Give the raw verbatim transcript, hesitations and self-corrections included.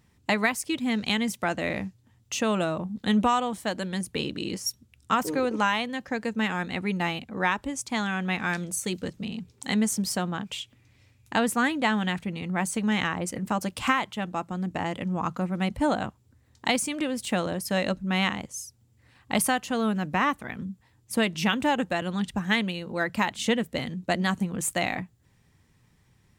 I rescued him and his brother, Cholo, and bottle-fed them as babies. Oscar would lie in the crook of my arm every night, wrap his tail around my arm, and sleep with me. I miss him so much. I was lying down one afternoon, resting my eyes, and felt a cat jump up on the bed and walk over my pillow. I assumed it was Cholo, so I opened my eyes. I saw Cholo in the bathroom, so I jumped out of bed and looked behind me where a cat should have been, but nothing was there.